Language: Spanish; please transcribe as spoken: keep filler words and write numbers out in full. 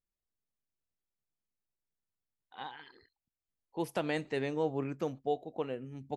Ah, justamente vengo a aburrirte un poco con el, un